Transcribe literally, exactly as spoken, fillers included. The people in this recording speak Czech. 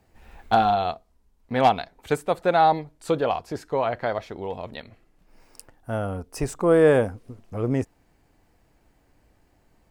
Uh, Milane, představte nám, co dělá Cisco a jaká je vaše úloha v něm. Uh, Cisco je velmi